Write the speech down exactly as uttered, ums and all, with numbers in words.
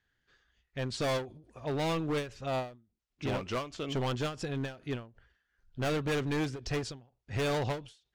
And so, along with um, Juwan Johnson, Juwan Johnson, and now you know another bit of news that Taysom Hill hopes